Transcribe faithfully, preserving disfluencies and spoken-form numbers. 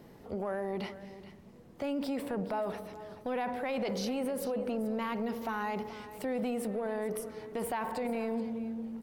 word. Thank you for both. Lord, I pray that Jesus would be magnified through these words this afternoon.